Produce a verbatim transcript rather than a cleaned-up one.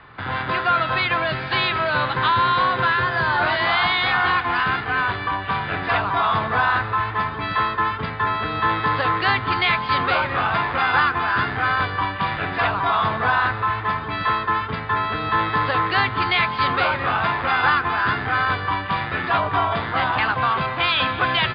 You're gonna be the receiver of all my love. Hey, rock, rock, rock, the telephone rock. It's a good connection, baby. Rock, rock, rock, rock, the telephone rock. It's a good connection, baby. Rock, rock, rock, the telephone rock.